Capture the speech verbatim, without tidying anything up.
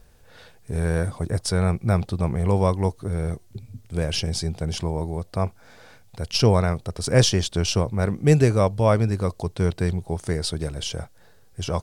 hogy egyszerűen nem, nem tudom, én lovaglok, versenyszinten is lovagoltam, tehát soha nem, tehát az eséstől soha, mert mindig a baj, mindig akkor történik, mikor félsz, hogy elesel. És ak-